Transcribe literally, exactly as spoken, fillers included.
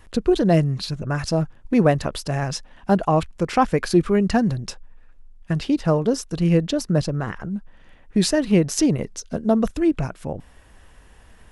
To put an end to the matter, we went upstairs and asked the traffic superintendent, and he told us that he had just met a man who said he had seen it at number three platform.